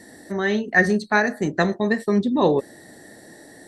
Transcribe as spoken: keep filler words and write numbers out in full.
Mãe, a gente para assim, estamos conversando de boa.